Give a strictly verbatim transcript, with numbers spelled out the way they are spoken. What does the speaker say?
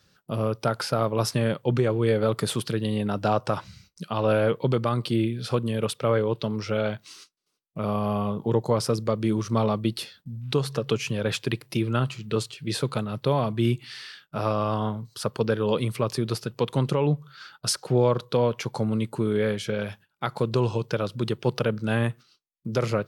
tak sa vlastne objavuje veľké sústredenie na dáta. Ale obe banky zhodne rozprávajú o tom, že úroková sadzba by už mala byť dostatočne reštriktívna, čiže dosť vysoká na to, aby sa podarilo infláciu dostať pod kontrolu. A skôr to, čo komunikujú, je, že ako dlho teraz bude potrebné držať